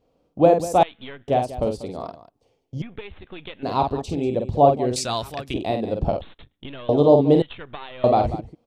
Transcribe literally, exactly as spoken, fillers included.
website you're guest posting on. You basically get an opportunity to plug yourself at the end of the post. You know, a little miniature bio about